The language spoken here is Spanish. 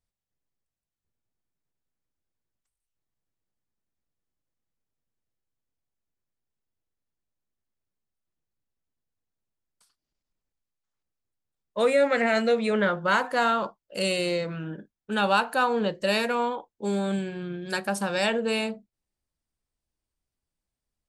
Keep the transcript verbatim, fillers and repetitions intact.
Hoy iba manejando, vi una vaca, eh, una vaca, un letrero, un- una casa verde.